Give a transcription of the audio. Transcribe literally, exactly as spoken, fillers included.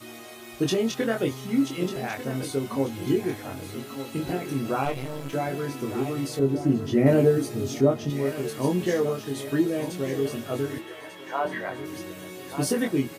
The change could have a huge impact on the so-called gig economy, impacting ride-hailing drivers, delivery services, janitors, construction workers, home care workers, freelance writers, and other contractors. Specifically,